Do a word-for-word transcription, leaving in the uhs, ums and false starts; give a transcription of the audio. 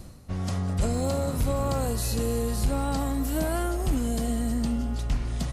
A voice is on the wind,